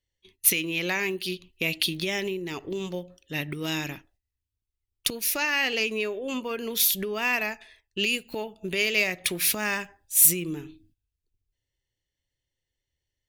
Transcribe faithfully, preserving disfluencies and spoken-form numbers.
zenye rangi ya kijani na umbo la duara. Tufaa lenye umbo nusu duara liko mbele ya tufaa zima.